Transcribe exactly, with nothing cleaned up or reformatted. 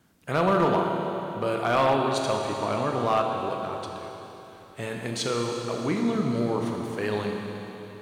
And I learned a lot, but I always tell people I learned a lot of what not to do. And, and so we learn more from failing